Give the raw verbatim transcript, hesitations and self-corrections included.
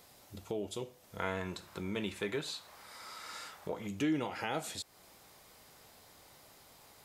the portal and the minifigures. What you do not have is